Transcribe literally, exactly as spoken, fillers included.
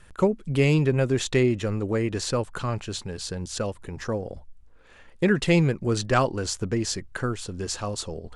Cope gained another stage on the way to self-consciousness and self-control. Entertainment was doubtless the basic curse of this household.